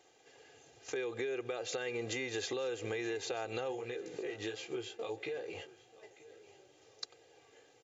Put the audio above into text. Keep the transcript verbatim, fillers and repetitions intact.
feel good about singing Jesus Loves Me, this I know, and it, it just was okay.